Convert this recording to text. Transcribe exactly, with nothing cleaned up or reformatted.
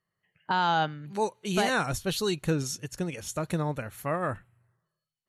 Um, well, yeah, but, especially because it's going to get stuck in all their fur.